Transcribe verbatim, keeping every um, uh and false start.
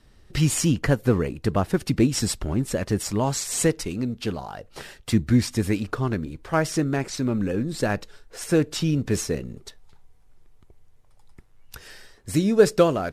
P C cut the rate by fifty basis points at its last sitting in July to boost the economy, pricing maximum loans at thirteen percent. The U S dollar